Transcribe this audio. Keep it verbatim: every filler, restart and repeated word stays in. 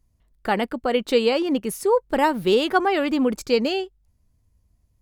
கணக்கு பரீட்சைய இன்னைக்கு சூப்பரா வேகமா எழுதி முடிச்சிட்டேனே!